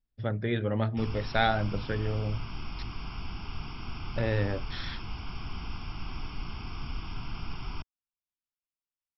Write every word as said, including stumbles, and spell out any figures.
infantil, bromas muy pesadas, entonces yo, eh,